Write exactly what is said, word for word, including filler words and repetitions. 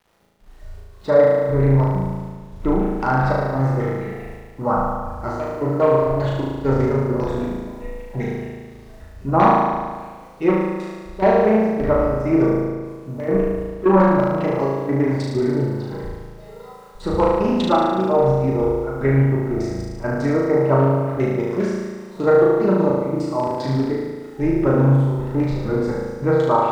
Child reading one. two answer one is correct. one. Answer put the one next to the zero belongs to me. Now, if child means becomes zero, then two and one can also be distributed in this way. So for each value of zero, I am getting two pieces, and zero can come three pieces. So the total number of pieces are distributed three balloons to three children. Just